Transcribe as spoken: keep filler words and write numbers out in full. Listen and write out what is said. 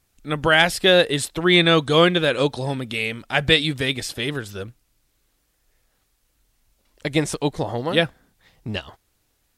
Nebraska is three and oh going to that Oklahoma game. I bet you Vegas favors them. Against Oklahoma? Yeah. No.